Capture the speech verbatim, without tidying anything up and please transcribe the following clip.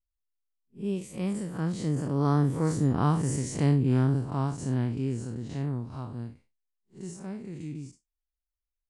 The expansive functions of law enforcement officers extend beyond the thoughts and ideas of the general public. Despite their duties